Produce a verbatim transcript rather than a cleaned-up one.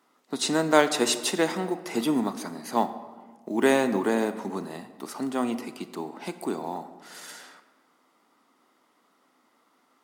또 지난달 제십칠 회 한국 대중음악상에서 올해 노래 부분에 또 선정이 되기도 했고요.